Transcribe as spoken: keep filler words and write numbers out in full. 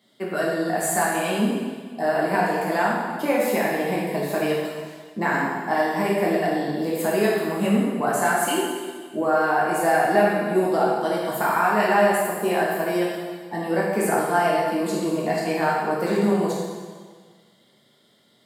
السامعين لهذا الكلام، كيف يعني هيكل فريق؟ نعم، الهيكل للفريق مهم وأساسي، وإذا لم يوضع بطريقة فعالة لا يستطيع الفريق أن يركز على الغاية التي وجدوا من أجلها وتجدهم